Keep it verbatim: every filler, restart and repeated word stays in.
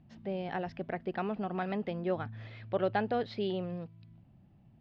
de, a las que practicamos normalmente en yoga. Por lo tanto, si